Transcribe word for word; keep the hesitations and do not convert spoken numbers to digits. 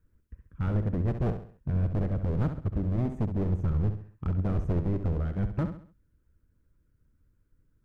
කාලයකට ඉහත පෙරගත වුණත් අපි මේ සිද්ධිය නිසාම අද දවසේදී තෝරාගත්තා.